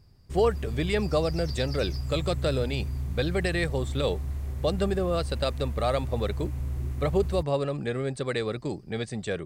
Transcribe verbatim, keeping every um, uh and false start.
Fort William governor general కోల్కతాలోని Belvedere హౌస్లో పంతొమ్మిదవ శతాబ్దం ప్రారంభం వరకు ప్రభుత్వ భవనం నిర్మించబడే వరకు నివసించారు.